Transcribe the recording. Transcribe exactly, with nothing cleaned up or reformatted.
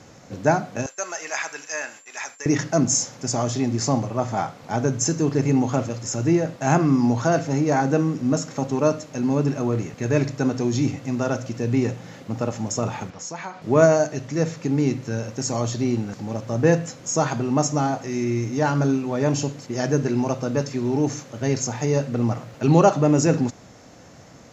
تم إلى حد الآن إلى حد تاريخ أمس تسعة وعشرين ديسمبر رفع عدد ستة وثلاثين مخالفة اقتصادية. أهم مخالفة هي عدم مسك فاتورات المواد الأولية. كذلك تم توجيه إنذارات كتابية من طرف مصالح حفظ الصحة، وإتلاف كمية تسعة وعشرين مرطبات. صاحب المصنع يعمل وينشط في إعداد المرطبات في ظروف غير صحية بالمرة. المراقبة ما زالت